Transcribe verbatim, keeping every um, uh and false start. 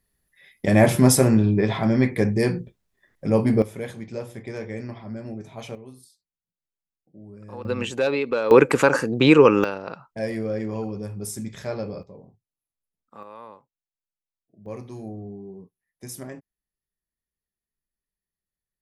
يعني عارف مثلا ال- الحمام الكذاب، اللي هو بيبقى فراخ بيتلف كده كأنه حمام وبيتحشى رز و... هو ده مش ده بيبقى ورك فرخة كبير ولا؟ ايوه ايوه هو ده، بس بيتخلى بقى طبعا. اه. وبرضو تسمع انت